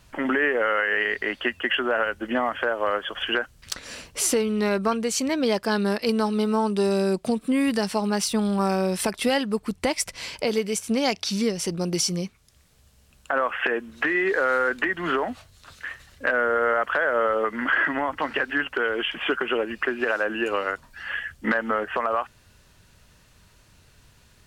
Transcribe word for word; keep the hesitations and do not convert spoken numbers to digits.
combler euh, et, et quelque chose à, de bien à faire euh, sur ce sujet. C'est une bande dessinée, mais il y a quand même énormément de contenu, d'informations euh, factuelles, beaucoup de textes. Elle est destinée à qui, cette bande dessinée ? Alors, c'est dès, euh, dès douze ans. Euh, après, euh, moi, en tant qu'adulte, euh, je suis sûr que j'aurais du plaisir à la lire, euh, même sans l'avoir